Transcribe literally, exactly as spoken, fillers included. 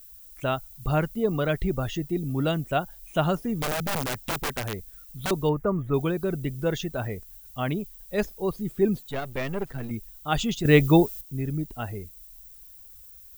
चा भारतीय मराठी भाषेतील मुलांचा साहसी विनोदी नाट्यपट आहे, जो गौतम जोगळेकर दिग्दर्शित आहे आणि एसओसी फिल्म्सच्या बॅनरखाली आशिष रेगो निर्मित आहे.